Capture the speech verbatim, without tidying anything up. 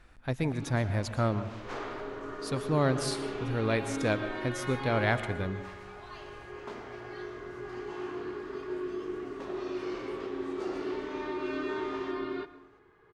I think the time has come. So Florence, with her light step, had slipped out after them.